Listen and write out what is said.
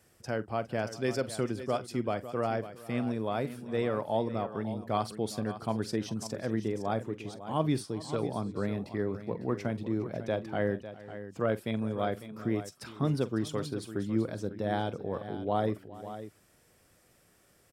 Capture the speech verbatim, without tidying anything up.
Tired Podcast. Today's episode is brought to you by Thrive Family Life. They are all about bringing gospel-centered conversations to everyday life, which is obviously so on brand here with what we're trying to do at Dad Tired. Thrive Family Life creates tons of resources for you as a dad or a wife